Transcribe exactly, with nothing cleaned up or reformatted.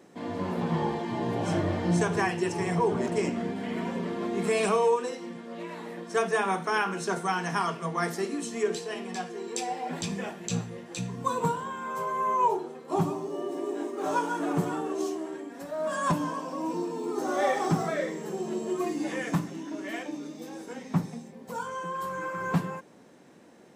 Sometimes you just can't hold it, can you? You can't hold it. Sometimes I find myself around the house. My wife says, "You still singing?" I say, "Yeah." Whoa, whoa, oh,